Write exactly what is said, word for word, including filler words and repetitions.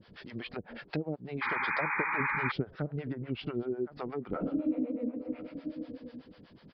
I myślę, te ładniejsze, czy tamte piękniejsze, sam nie wiem już, co wybrać.